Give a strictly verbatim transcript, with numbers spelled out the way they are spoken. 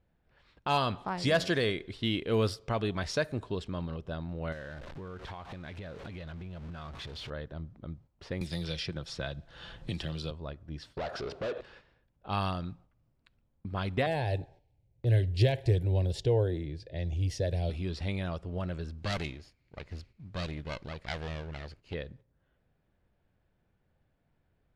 Um, so yesterday, he it was probably my second coolest moment with them, where we're talking. Again, again, I'm being obnoxious, right? I'm I'm saying things I shouldn't have said in terms of like these flexes. But um, my dad interjected in one of the stories, and he said how he was hanging out with one of his buddies, like his buddy that like I remember when I was a kid.